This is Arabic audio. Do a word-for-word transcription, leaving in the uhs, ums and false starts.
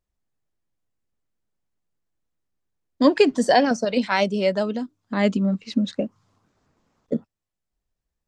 ممكن تسألها صريح عادي، هي دولة عادي، ما فيش مشكلة.